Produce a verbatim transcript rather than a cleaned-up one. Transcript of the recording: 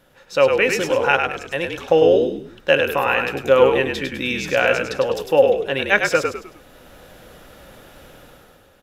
So basically what will happen is any coal that it finds will go into these guys until it's full. Any excess